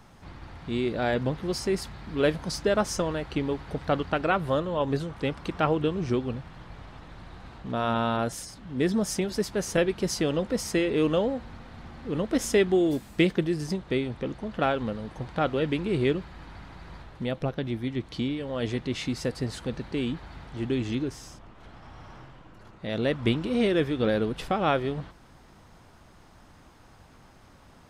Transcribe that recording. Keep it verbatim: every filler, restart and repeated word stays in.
E é bom que vocês levem em consideração, né, que meu computador tá gravando ao mesmo tempo que tá rodando o jogo, né? Mas mesmo assim vocês percebem que assim, eu não percebo, eu não, eu não percebo perca de desempenho. Pelo contrário, mano, o computador é bem guerreiro. Minha placa de vídeo aqui é uma G T X setecentos e cinquenta Ti de dois gigas. Ela é bem guerreira, viu, galera? Eu vou te falar, viu?